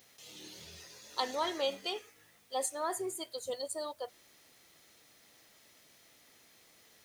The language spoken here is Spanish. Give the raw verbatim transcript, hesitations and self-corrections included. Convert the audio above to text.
Anualmente, las nuevas instituciones educativas